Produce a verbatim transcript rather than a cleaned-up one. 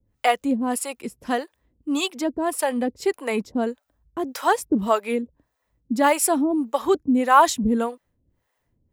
ऐतिहासिक स्थल नीक जकाँ संरक्षित नहि छल आ ध्वस्त भऽ गेल जाहिसँ हम बहुत निराश भेलहुँ।